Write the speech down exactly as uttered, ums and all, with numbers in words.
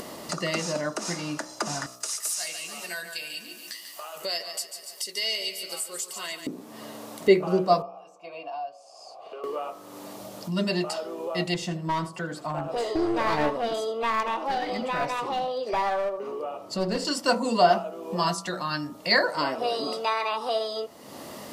today that are pretty um, exciting in our game. But today, for the first time, Big Blue Bubble is giving us limited edition monsters on Islands. Very interesting. So this is the Hula monster on Air Island.